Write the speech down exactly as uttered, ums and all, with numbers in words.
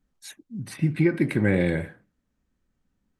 Sí, fíjate que me,